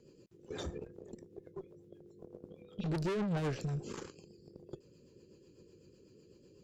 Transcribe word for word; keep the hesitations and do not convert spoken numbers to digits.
Где можно?